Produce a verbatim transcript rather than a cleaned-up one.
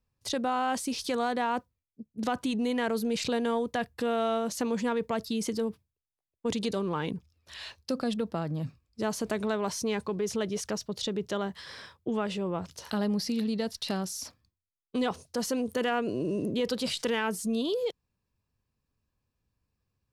třeba si chtěla dát dva týdny na rozmyšlenou, tak se možná vyplatí si to pořídit online. To každopádně. Dá se takhle vlastně jakoby z hlediska spotřebitele uvažovat. Ale musíš hlídat čas. Jo, to jsem teda, je to těch čtrnáct dní.